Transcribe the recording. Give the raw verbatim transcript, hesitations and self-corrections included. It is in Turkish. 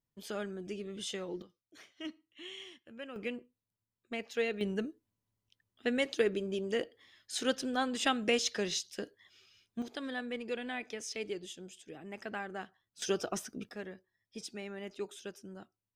Kimse ölmedi gibi bir şey oldu. Ben o gün metroya bindim ve metroya bindiğimde suratımdan düşen beş karıştı. Muhtemelen beni gören herkes şey diye düşünmüştür, yani ne kadar da suratı asık bir karı. Hiç meymenet yok suratında.